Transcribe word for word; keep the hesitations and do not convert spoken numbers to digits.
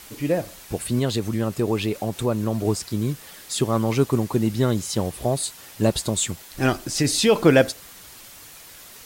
populaire. Pour finir, j'ai voulu interroger Antoine Lambroschini sur un enjeu que l'on connaît bien ici en France, l'abstention. Alors, c'est sûr que l'abstention